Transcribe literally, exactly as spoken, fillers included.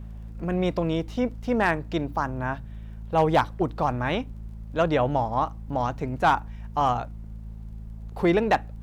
มันมีตรงนี้ที่ที่แมงกินฟันนะเราอยากอุดก่อนไหมแล้วเดี๋ยวหมอหมอถึงจะเอ่อคุยเรื่องดัด